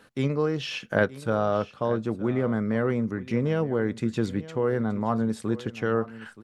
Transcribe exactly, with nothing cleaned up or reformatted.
English at uh, College of William and Mary in Virginia, where he teaches Victorian and modernist literature